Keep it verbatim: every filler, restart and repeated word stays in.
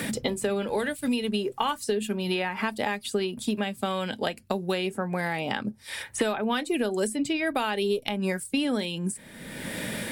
And so in order for me to be off social media, I have to actually keep my phone like away from where I am. So I want you to listen to your body and your feelings.